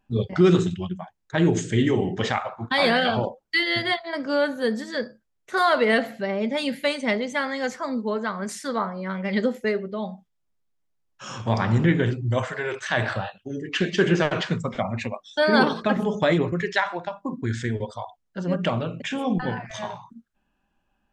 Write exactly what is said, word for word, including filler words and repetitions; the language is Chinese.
那个鸽子很多，对吧？它又肥又不下不怕人，然哎呀，后对对对，那个鸽子就是特别肥，它一飞起来就像那个秤砣长了翅膀一样，感觉都飞不动。哇，您这个描述真是太可爱了，我确确实像秤砣长了翅膀，真的，因为我当时都怀疑，我说这家伙它会不会飞？我靠，它怎么长得这么胖？